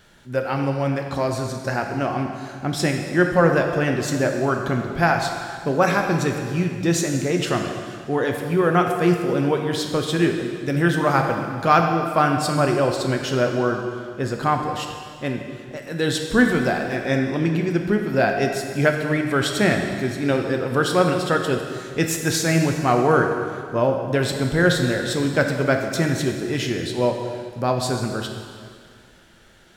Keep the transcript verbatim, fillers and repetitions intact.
that I'm the one that causes it to happen. No, I'm I'm saying you're part of that plan to see that word come to pass. But what happens if you disengage from it? Or if you are not faithful in what you're supposed to do? Then here's what will happen. God will find somebody else to make sure that word is accomplished. And there's proof of that. And let me give you the proof of that. It's you have to read verse ten. Because, you know, verse eleven, it starts with, it's the same with my word. Well, there's a comparison there. So we've got to go back to ten and see what the issue is. Well, the Bible says in verse